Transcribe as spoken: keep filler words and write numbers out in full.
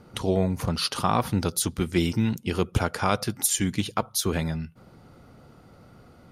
Drohung von Strafen dazu bewegen, ihre Plakate zügig abzuhängen.